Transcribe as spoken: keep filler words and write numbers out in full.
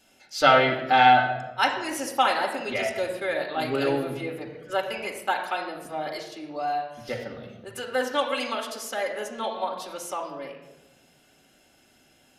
So, uh I think this is fine. I think we just Yeah. go through it, like, We'll overview of it, because I think it's that kind of, uh, issue where Definitely. th there's not really much to say, there's not much of a summary.